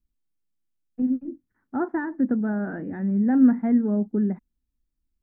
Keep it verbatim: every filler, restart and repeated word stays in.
مهم. اه ساعات بتبقى يعني اللمة حلوة وكل